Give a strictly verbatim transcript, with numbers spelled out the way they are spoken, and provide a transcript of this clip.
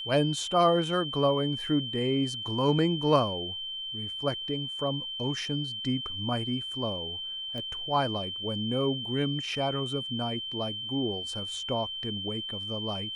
when stars are glowing through day's gloaming glow, reflecting from ocean's deep mighty flow, at twilight when no grim shadows of night like ghouls have stalked in wake of the light,